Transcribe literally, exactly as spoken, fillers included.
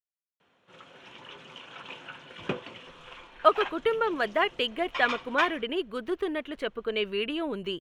ఒక కుటుంబం వద్ద టిగ్గర్ తమ కుమారుడిని గుద్దుతున్నట్లు చెప్పుకునే వీడియో ఉంది.